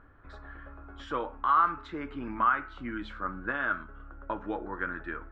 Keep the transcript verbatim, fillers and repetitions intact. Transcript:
So I'm taking my cues from them of what we're going to do.